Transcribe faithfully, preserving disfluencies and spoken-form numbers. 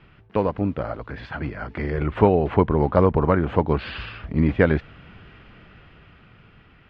Todo apunta a lo que se sabía, que el fuego fue provocado por varios focos iniciales